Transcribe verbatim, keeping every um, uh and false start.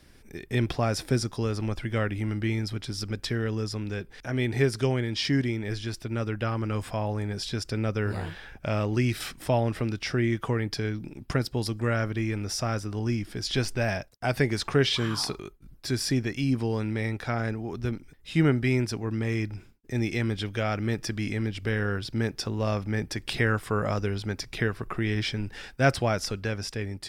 implies physicalism with regard to human beings, which is a materialism that, I mean, his going and shooting is just another domino falling. It's just another yeah. uh, leaf falling from the tree according to principles of gravity and the size of the leaf. It's just that. I think as Christians, wow. to see the evil in mankind, the human beings that were made in the image of God, meant to be image bearers, meant to love, meant to care for others, meant to care for creation. That's why it's so devastating to